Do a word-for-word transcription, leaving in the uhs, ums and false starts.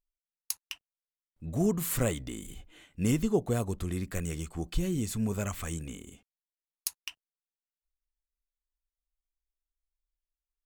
Good Friday nĩ thigũkũ ya gũtũririkania gĩkuũ kĩa Yesu mũtharabai-inĩ.